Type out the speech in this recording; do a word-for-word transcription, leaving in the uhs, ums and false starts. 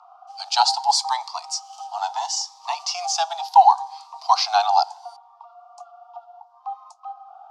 Adjustable spring plates. One of this, nineteen seventy-four, Porsche nine eleven.